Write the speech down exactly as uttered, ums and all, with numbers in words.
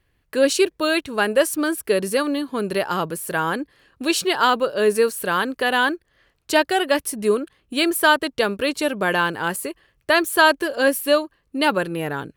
کٲشِر پٲٹھۍ ونٛدس منٛز کٔرۍزیٚو نہٕ ہُنٛدرِ آبہٕ سرٛان وٕشنہِ آبہٕ ٲسۍزیٚو سرٛان کران چکر گژھِ دیُن ییٚمہِ ساتہٕ ٹیمپریچر بڑان آسہِ تمہِ ساتہٕ ٲسۍزیٚو نٮ۪بر نیران۔